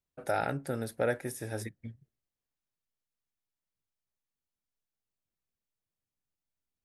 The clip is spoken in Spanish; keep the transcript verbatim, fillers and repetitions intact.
tanto, no es para que estés así.